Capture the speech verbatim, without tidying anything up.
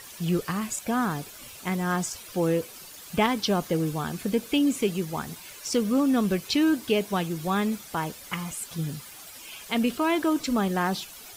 you ask God and ask for that job that we want, for the things that you want. So rule number two, get what you want by asking. And before I go to my last